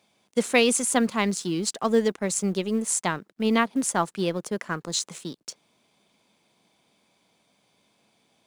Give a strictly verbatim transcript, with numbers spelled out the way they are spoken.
The phrase is sometimes used, although the person giving the stump may not himself be able to accomplish the feat.